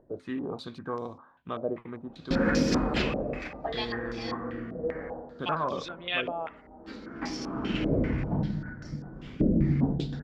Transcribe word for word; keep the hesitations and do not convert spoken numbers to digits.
Eh sì, ho sentito magari come dici tu. Ehm, Ma però scusami, eh, vai. ma